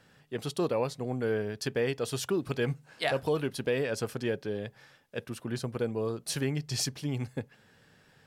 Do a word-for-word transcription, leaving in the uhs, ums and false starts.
jamen så stod der også nogen øh, tilbage, der så skød på dem, ja. der prøvede at løbe tilbage, altså fordi at, øh, at du skulle ligesom på den måde tvinge disciplin.